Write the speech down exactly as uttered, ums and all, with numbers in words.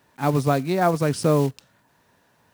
I was like, yeah, I was like, so